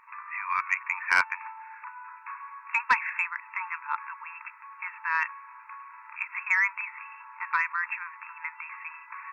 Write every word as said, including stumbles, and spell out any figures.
to uh, make things happen. I think my favorite thing about the week is that it's here in D C, and by virtue of being in D C,